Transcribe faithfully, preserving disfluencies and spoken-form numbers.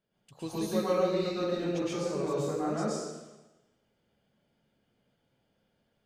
Justo igual no tiene muchos con dos semanas.